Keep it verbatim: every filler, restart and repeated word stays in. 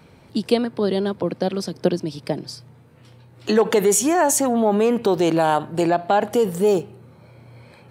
¿Y qué me podrían aportar los actores mexicanos? Lo que decía hace un momento de la, de la parte de